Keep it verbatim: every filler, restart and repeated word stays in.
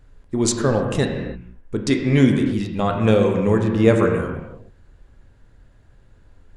It was Colonel Kenton, but Dick knew that he did not know, nor did he ever know.